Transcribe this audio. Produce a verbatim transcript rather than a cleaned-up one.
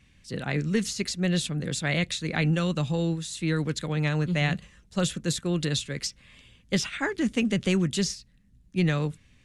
I live six minutes from there, so I actually I know the whole sphere, what's going on with mm-hmm. that, plus with the school districts. It's hard to think that they would just, you know,